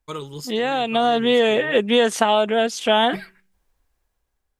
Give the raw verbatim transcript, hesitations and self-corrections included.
What a little story Yeah, no, about that'd be a, it'd be a solid restaurant.